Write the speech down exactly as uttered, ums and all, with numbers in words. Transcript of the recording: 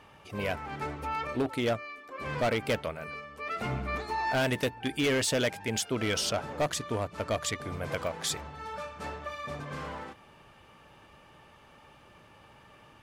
Lukija Kari Ketonen. Äänitetty Ear Selectin studiossa kaksituhattakaksikymmentäkaksi.